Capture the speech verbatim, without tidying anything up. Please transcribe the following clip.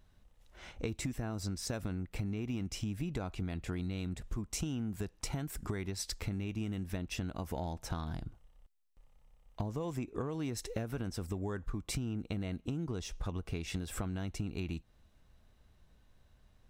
A two thousand seven Canadian T V documentary named Poutine the tenth greatest Canadian invention of all time. Although the earliest evidence of the word poutine in an English publication is from nineteen eighty,